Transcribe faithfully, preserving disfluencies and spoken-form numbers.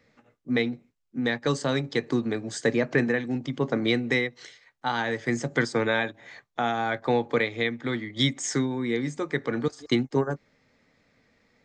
me, me ha causado inquietud. Me gustaría aprender algún tipo también de ah, defensa personal, ah, como por ejemplo Jiu-Jitsu. Y he visto que, por ejemplo, si tienen toda una